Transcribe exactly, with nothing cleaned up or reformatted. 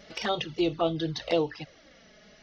account of the abundant elk